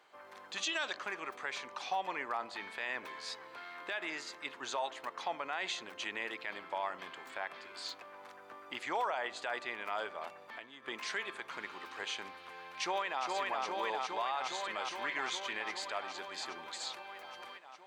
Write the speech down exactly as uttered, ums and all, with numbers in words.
Did you know that clinical depression commonly runs in families? That is, it results from a combination of genetic and environmental factors. If you're aged eighteen and over and you've been treated for clinical depression, join us join in one of the world's largest and most rigorous genetic studies of this illness.